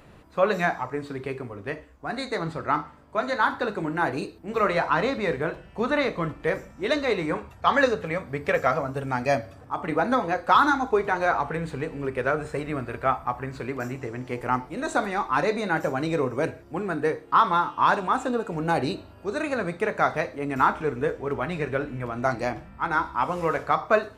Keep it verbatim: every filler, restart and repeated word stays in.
சொல்லுங்கள் அப்படின்னு சொல்லி கேட்கும் பொழுது வந்தியத்தேவன் சொல்கிறான், கொஞ்ச நாட்களுக்கு முன்னாடி உங்களுடைய அரேபியர்கள் குதிரையை கொண்டு இலங்கையிலையும் தமிழகத்திலையும் விற்கிறக்காக வந்திருந்தாங்க. அப்படி வந்தவங்க காணாம போயிட்டாங்க அப்படின்னு சொல்லி உங்களுக்கு ஏதாவது செய்தி வந்திருக்கா அப்படின்னு சொல்லி வந்தியத்தேவன் கேட்கிறான். இந்த சமயம் அரேபிய நாட்டு வணிகர் ஒருவர் முன் வந்து, ஆமா, ஆறு மாசங்களுக்கு முன்னாடி குதிரைகளை விற்கிறக்காக எங்க நாட்டிலிருந்து ஒரு வணிகர்கள் இங்க வந்தாங்க. ஆனா அவங்களோட கப்பல்